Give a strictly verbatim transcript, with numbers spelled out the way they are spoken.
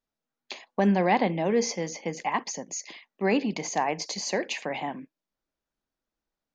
When Loretta notices his absence, Brady decides to search for him.